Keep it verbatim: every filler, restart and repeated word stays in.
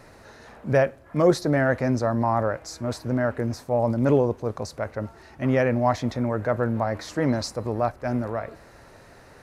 that most Americans are moderates. Most of the Americans fall in the middle of the political spectrum, and yet in Washington we're governed by extremists of the left and the right.